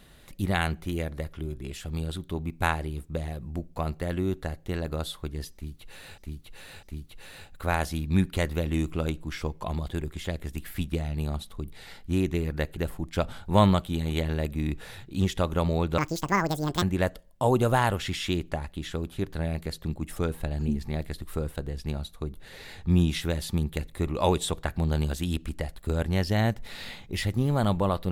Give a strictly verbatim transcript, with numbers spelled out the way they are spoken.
iránti érdeklődés, ami az utóbbi pár évben bukkant elő, tehát tényleg az, hogy ezt így, így, így kvázi műkedvelők, laikusok, amatőrök is elkezdik figyelni azt, hogy jé, de érdek, de furcsa, vannak ilyen jellegű Instagram oldalak is, tehát valahogy ez ilyen trendi lett, ahogy a városi séták is, ahogy hirtelen elkezdtünk úgy fölfele nézni, elkezdtük fölfedezni azt, hogy mi is vesz minket körül, ahogy szokták mondani, az épített környezet, és hát nyilván a Balaton